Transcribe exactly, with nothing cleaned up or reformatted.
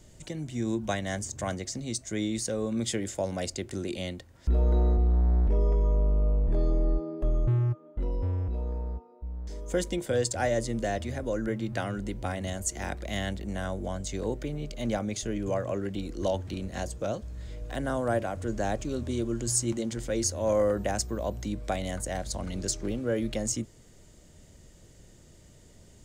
You can view Binance transaction history, so make sure you follow my step till the end. First thing first, I assume that you have already downloaded the Binance app, and now once you open it, and yeah, make sure you are already logged in as well. And now right after that, you will be able to see the interface or dashboard of the Binance apps on in the screen, where you can see